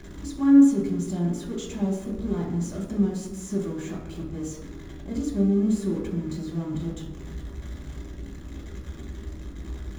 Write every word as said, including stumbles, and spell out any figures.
There is one circumstance which tries the politeness of the most civil shopkeepers. It is when an assortment is wanted.